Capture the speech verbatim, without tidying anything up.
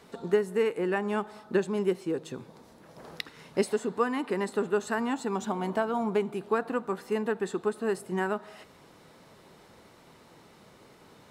desde el año dos mil dieciocho. Esto supone que en estos dos años hemos aumentado un veinticuatro por ciento el presupuesto destinado